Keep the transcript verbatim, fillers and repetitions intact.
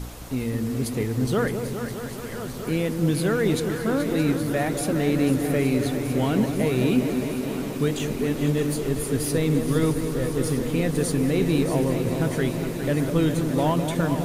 in the state of Missouri. And Missouri is currently vaccinating phase one A, which, and it's, it's the same group as in Kansas and maybe all over the country, that includes long-term